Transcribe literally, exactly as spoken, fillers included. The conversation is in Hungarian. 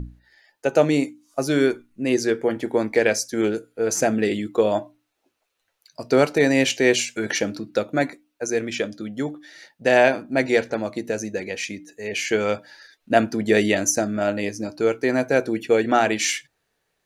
Tehát ami az ő nézőpontjukon keresztül szemléljük a, a történést, és ők sem tudtak meg, ezért mi sem tudjuk, de megértem, akit ez idegesít, és nem tudja ilyen szemmel nézni a történetet, úgyhogy már is